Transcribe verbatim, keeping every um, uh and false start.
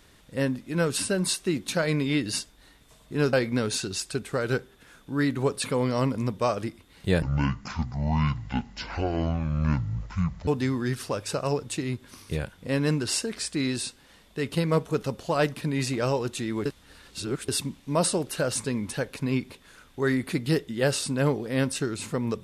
And, you know, since the Chinese, you know, diagnosis to try to read what's going on in the body. Yeah. And they could read the tongue, and people do reflexology. Yeah. And in the sixties, they came up with applied kinesiology, which is this muscle testing technique where you could get yes-no answers from the